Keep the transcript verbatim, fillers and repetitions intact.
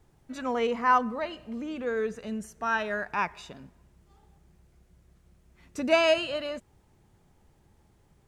Originally, how great leaders inspire action. Today, it is